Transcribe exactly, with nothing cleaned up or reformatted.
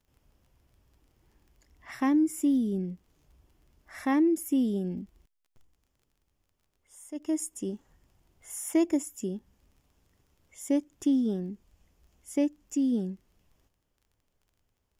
خمسين خمسين sixty sixty ستين ستين